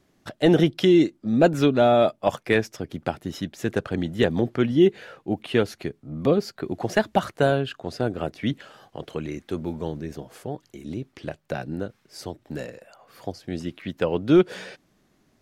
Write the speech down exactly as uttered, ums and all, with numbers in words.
Enrique Mazzola Orchestre qui participe cet après-midi à Montpellier au kiosque Bosc au concert Partage, concert gratuit entre les toboggans des enfants et les platanes centenaires. France Musique huit heures zéro deux.